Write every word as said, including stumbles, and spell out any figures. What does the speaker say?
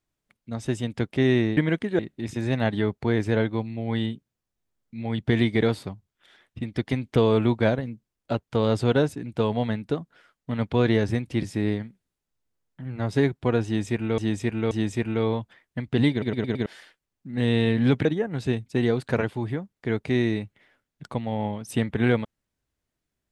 No sé, siento que primero que yo, ese escenario puede ser algo muy, muy peligroso. Siento que en todo lugar, en, a todas horas, en todo momento, uno podría sentirse, no sé, por así decirlo, así decirlo, así decirlo, en peligro. Eh, lo primero, no sé, sería buscar refugio. Creo que como siempre lo hemos